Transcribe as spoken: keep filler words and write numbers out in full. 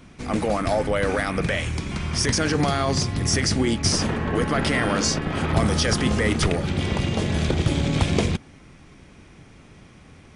I'm going all the way around the bay. six hundred miles in six weeks with my cameras on the Chesapeake Bay Tour.